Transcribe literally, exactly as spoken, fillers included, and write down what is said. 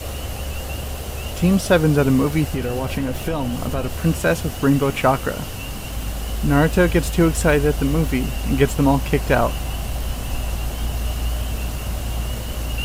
Team seven's at a movie theater watching a film about a princess with rainbow chakra. Naruto gets too excited at the movie and gets them all kicked out.